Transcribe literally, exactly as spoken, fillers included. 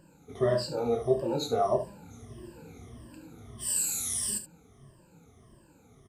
Press, I'm going to open this valve.